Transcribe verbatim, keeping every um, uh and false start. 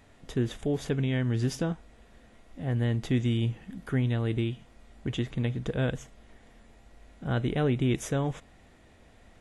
to this four seventy ohm resistor, and then to the green L E D which is connected to earth. Uh, the L E D itself